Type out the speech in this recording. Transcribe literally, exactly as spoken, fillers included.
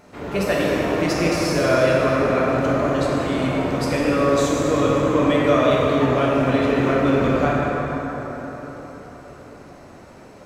Oke, tadi this is uh, yang adalah contohnya seperti scanner super super mega iaitu Malaysia Department Berhad.